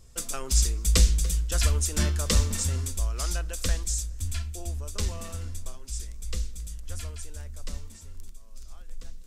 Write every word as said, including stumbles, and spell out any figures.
Bouncing, just bouncing like a bouncing ball under the fence, over the wall, bouncing, just bouncing like a bouncing.